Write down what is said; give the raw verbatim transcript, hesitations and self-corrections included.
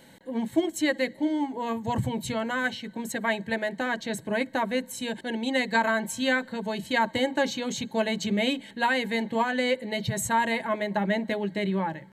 În funcție de cum vor funcționa și cum se va implementa acest proiect, aveți în mine garanția că voi fi atentă și eu și colegii mei la eventuale necesare amendamente ulterioare.